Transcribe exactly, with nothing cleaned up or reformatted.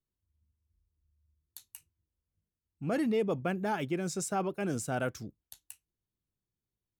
Mari ne babban ɗa a gidan su Sabo ƙanin Saratu.